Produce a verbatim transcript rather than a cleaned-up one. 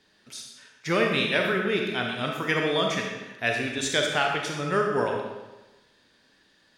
Join me every week on The Unforgettable Luncheon as we discuss topics in the nerd world.